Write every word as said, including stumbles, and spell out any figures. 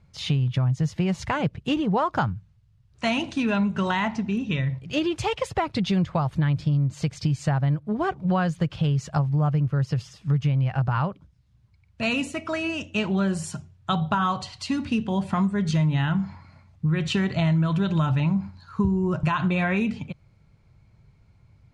She joins us via Skype. Edie, welcome. Thank you. I'm glad to be here. Edie, take us back to June twelfth, nineteen sixty-seven. What was the case of Loving versus Virginia about? Basically, it was about two people from Virginia, Richard and Mildred Loving, who got married